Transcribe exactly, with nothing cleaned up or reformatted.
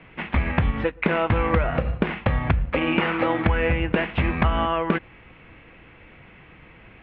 to cover up, being the way that you are.